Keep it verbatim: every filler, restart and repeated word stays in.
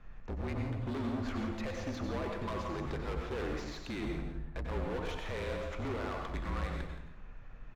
The wind blew through Tess's white muslin to her fairy skin, and her washed hair flew out behind.